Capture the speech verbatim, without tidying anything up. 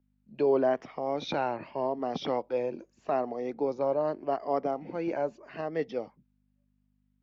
دولت‌ها، شهرها، مشاغل، سرمایه‌گذاران و آدم‌هایی از همه جا